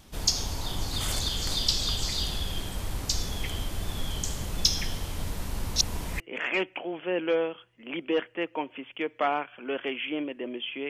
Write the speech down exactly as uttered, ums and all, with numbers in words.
Retrouver leur liberté confisquée par le régime de M.